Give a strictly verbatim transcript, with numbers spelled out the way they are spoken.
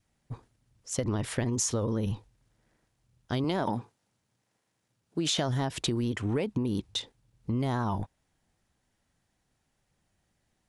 said my friend slowly. I know. We shall have to eat red meat now.